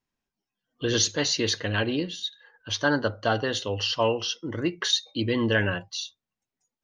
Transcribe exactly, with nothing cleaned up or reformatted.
Les espècies canàries estan adaptades als sòls rics i ben drenats.